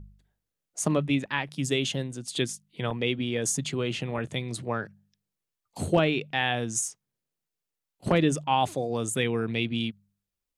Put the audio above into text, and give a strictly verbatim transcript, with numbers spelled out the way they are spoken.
some of these accusations, it's just, you know, maybe a situation where things weren't quite as quite as awful as they were maybe